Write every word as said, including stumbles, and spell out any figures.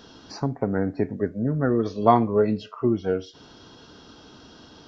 Supplemented with numerous long-range cruisers.